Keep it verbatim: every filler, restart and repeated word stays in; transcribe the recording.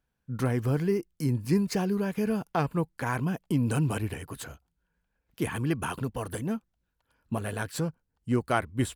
ड्राइभरले इन्जिन चालु राखेर आफ्नो कारमा इन्धन भरिरहेको छ। के हामीले भाग्नु पर्दैन? मलाई लाग्छ यो कार विस्